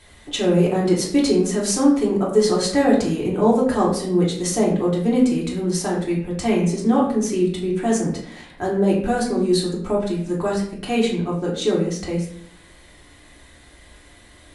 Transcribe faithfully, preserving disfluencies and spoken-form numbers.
Sanctuary and its fittings have something of this austerity in all the cults in which the saint or divinity to whom the sanctuary pertains is not conceived to be present and make personal use of the property for the gratification of luxurious taste.